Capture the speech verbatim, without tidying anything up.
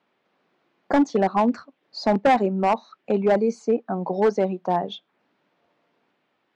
Quand il rentre, son père est mort et lui a laissé un gros héritage.